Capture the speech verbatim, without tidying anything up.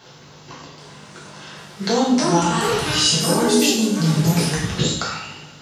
дом два сегодняшний дневной выпуск.